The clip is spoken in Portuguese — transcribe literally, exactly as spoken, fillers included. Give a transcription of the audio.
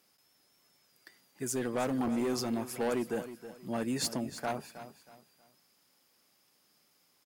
Reservar uma mesa na Flórida no Ariston Cafe?